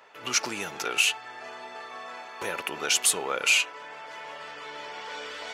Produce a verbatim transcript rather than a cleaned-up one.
dos clientes, perto das pessoas.